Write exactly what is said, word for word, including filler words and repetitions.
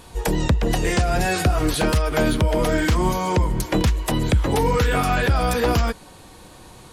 Я не здамся без бою.